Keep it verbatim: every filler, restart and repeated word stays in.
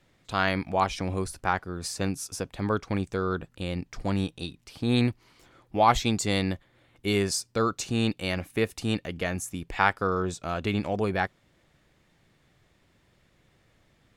time Washington will host the Packers since September twenty-third in twenty eighteen. Washington is thirteen and fifteen against the Packers, uh, dating all the way back